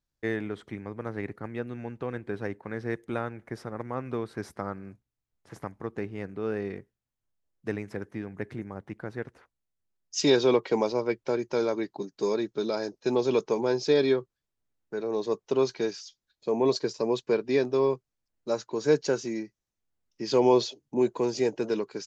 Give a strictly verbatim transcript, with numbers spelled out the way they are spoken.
eh, los climas van a seguir cambiando un montón, entonces ahí con ese plan que están armando se están, se están protegiendo de, de la incertidumbre climática, ¿cierto? Sí, eso es lo que más afecta ahorita al agricultor y pues la gente no se lo toma en serio, pero nosotros que es- somos los que estamos perdiendo las cosechas y, y somos muy conscientes de lo que